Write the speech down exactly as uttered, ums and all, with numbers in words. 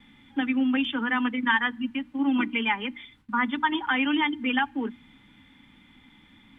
नवी मुंबई शहरामध्ये नाराजगीचे सूर उमटलेले आहेत। भाजपाने ऐरोली आणि बेलापूर